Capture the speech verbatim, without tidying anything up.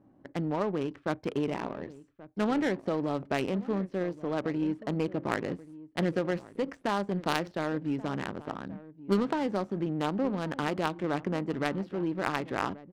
and more awake for up to eight hours. No wonder it's so loved by influencers, celebrities, and makeup artists, and has over six thousand five-star reviews on Amazon. Lumify is also the number one eye doctor recommended redness reliever eye drop